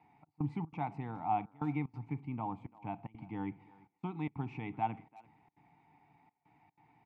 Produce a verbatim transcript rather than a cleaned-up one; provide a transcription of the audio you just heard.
Some super chats here. Uh, Gary gave us a fifteen dollar super chat. Thank you, Gary. Certainly appreciate that. If